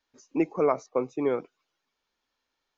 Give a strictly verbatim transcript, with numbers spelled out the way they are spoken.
Nicholas continued.